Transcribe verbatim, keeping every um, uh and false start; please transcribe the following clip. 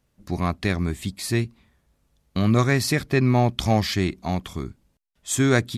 pour un terme fixé, on aurait certainement tranché entre eux. Ceux à qui